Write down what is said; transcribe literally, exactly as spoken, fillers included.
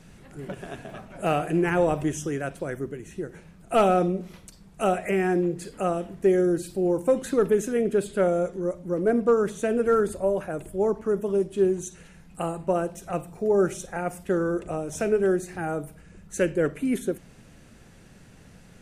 uh, and now, obviously, that's why everybody's here. Um, uh, and uh, there's, for folks who are visiting, just uh, re- remember, senators all have floor privileges. Uh, but, of course, after uh, senators have said their piece, if